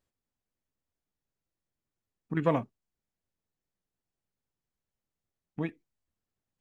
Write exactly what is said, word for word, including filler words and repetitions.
Oui, voilà. Oui.